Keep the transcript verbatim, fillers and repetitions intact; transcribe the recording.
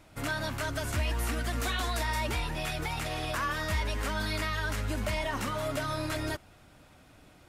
Motherfucker straight to the ground like Mayday, Mayday. I'll let it calling out. You better hold on when the